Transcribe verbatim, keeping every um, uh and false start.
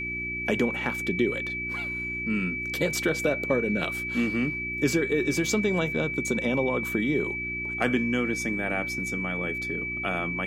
I don't have to do it. Mm. Can't stress that part enough. Mm-hmm. Is there is there something like that that's an analog for you? I've been noticing that absence in my life, too. Um, my